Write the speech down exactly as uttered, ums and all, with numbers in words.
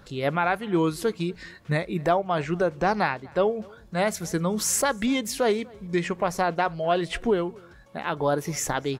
que é maravilhoso isso aqui, né, e dá uma ajuda danada. Então, né, se você não sabia disso aí, deixou passar dar mole tipo eu, né, agora vocês sabem